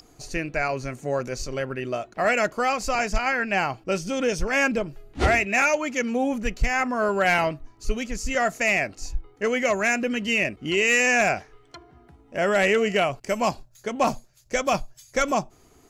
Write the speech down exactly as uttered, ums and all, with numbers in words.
ten thousand for the celebrity luck. All right, our crowd size higher now. Let's do this random. All right, now we can move the camera around so we can see our fans. Here we go, random again. Yeah. All right, here we go. Come on, come on, come on, come on.